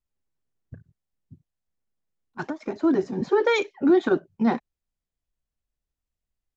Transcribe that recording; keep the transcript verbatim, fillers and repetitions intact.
あ、確かにそうですよね。それで文章ね